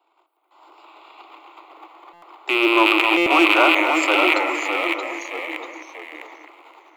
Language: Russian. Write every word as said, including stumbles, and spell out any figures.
Ты немного глупой, да, Салют?